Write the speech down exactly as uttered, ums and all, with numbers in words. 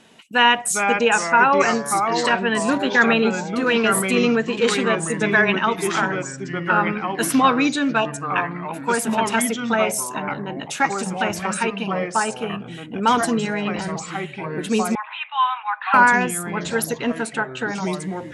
that the D F V and Stefan and Ludwig are mainly doing is dealing with the issue that the Bavarian Alps are um, a small region, but um, of course a fantastic place and, and an attractive place for hiking and biking and mountaineering, and which means more people, more cars, more touristic infrastructure, and all